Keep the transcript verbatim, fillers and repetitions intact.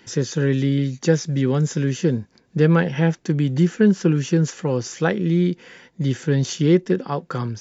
necessarily just be one solution. There might have to be different solutions for slightly differentiated outcomes.